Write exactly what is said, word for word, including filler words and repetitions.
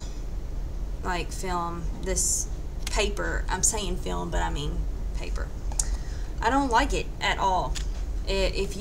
like film, this paper. I'm saying film, but I mean paper. I don't like it at all. If you